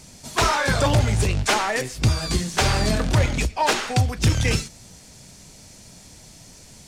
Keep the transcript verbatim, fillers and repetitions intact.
Fire! The homies ain't tired. It's my desire to break you off, fool, what you can't.